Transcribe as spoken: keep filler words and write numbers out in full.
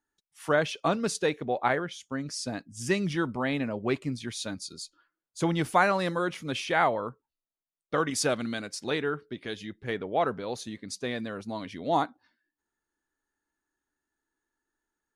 fresh, unmistakable Irish Spring scent zings your brain and awakens your senses. So when you finally emerge from the shower thirty-seven minutes later, because you pay the water bill so you can stay in there as long as you want,